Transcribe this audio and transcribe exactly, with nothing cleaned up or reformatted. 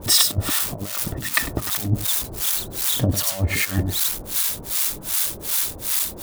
That's all here.